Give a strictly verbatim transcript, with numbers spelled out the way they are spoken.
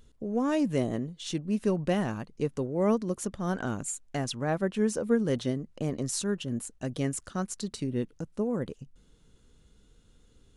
Why, then, should we feel bad if the world looks upon us as ravagers of religion and insurgents against constituted authority?